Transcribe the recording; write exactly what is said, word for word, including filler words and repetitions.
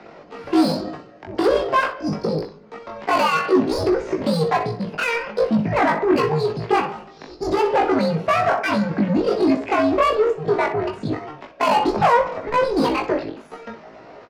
B. Beta I E. Para el virus de hepatitis A, esta es una vacuna muy eficaz y ya se ha comenzado a incluir en los calendarios de vacunación. Para TikTok, Mariana Torres.